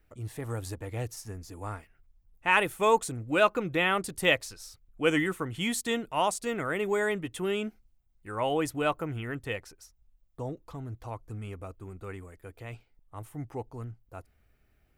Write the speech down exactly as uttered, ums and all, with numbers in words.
in favor of the baguettes than the wine. Howdy, folks, and welcome down to Texas. Whether you're from Houston, Austin, or anywhere in between, you're always welcome here in Texas. Don't come and talk to me about doing dirty work, okay? I'm from Brooklyn. That's